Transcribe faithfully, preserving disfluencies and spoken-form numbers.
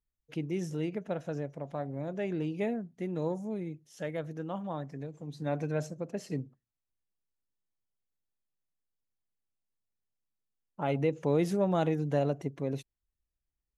Que desliga para fazer a propaganda e liga de novo e segue a vida normal, entendeu? Como se nada tivesse acontecido. Aí depois o marido dela, tipo, eles